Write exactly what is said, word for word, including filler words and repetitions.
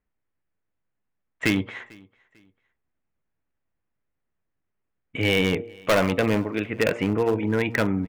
Sí, eh, para mí también porque el G T A cinco vino y cambió